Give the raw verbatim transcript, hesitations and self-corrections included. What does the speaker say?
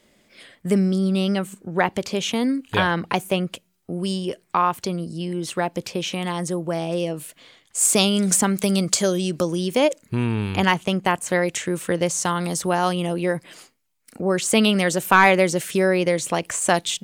the meaning of repetition. Yeah. Um, I think we often use repetition as a way of saying something until you believe it. Hmm. And I think that's very true for this song as well. You know, you're we're singing, there's a fire, there's a fury, there's like such